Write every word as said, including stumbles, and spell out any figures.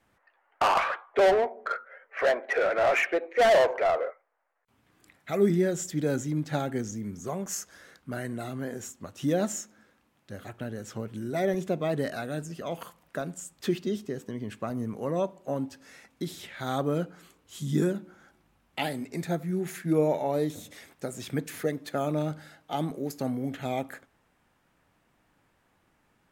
Achtung, Frank Turner Spezialausgabe. Hallo, hier ist wieder sieben Tage, sieben Songs. Mein Name ist Matthias. Der Ragnar, der ist heute leider nicht dabei, der ärgert sich auch ganz tüchtig. Der ist nämlich in Spanien im Urlaub. Und ich habe hier ein Interview für euch, das ich mit Frank Turner am Ostermontag